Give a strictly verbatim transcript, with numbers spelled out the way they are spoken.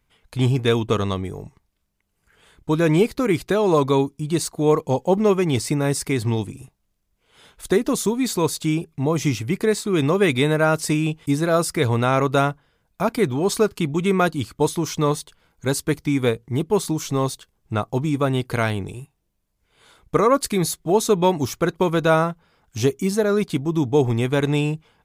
knihy Deuteronomium. Podľa niektorých teológov ide skôr o obnovenie Sinajskej zmluvy. V tejto súvislosti Mojžiš vykresľuje novej generácii izraelského národa, aké dôsledky bude mať ich poslušnosť, respektíve neposlušnosť na obývanie krajiny. Prorockým spôsobom už predpovedá, že Izraeliti budú Bohu neverní